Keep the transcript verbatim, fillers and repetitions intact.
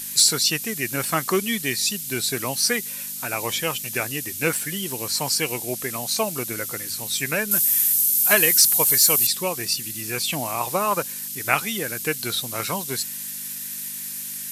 Société des Neuf Inconnus décide de se lancer à la recherche du dernier des neuf livres censés regrouper l'ensemble de la connaissance humaine. Alex, professeur d'histoire des civilisations à Harvard, et Marie à la tête de son agence de